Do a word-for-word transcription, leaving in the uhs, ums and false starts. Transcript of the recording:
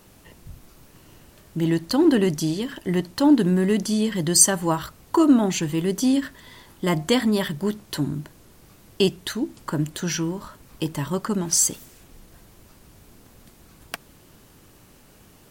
Mais le temps de le dire, le temps de me le dire et de savoir comment je vais le dire, la dernière goutte tombe. Et tout, comme toujours, est à recommencer.